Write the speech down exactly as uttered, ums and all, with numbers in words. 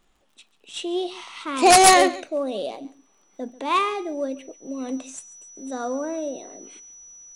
She had a plan. The Bad Witch wants the land.